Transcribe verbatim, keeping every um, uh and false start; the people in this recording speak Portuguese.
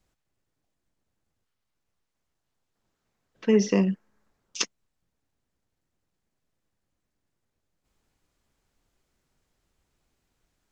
Pois é.